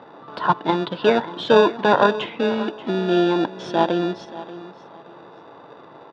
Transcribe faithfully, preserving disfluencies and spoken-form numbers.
tap into here. So there are two main settings.